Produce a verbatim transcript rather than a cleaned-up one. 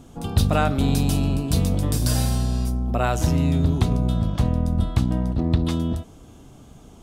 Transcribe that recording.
Pra mim, Brasil.